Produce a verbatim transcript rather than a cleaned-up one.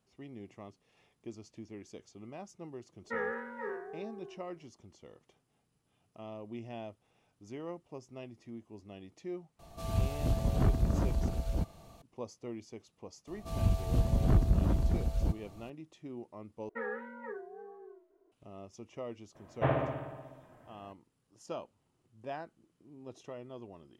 three neutrons, gives us two thirty-six. So the mass number is conserved, and the charge is conserved. Uh, we have zero plus ninety-two equals ninety-two, and fifty-six plus thirty-six plus three times zero equals ninety-two. So we have ninety-two on both. Uh, so charge is conserved. Um, so that, let's try another one of these.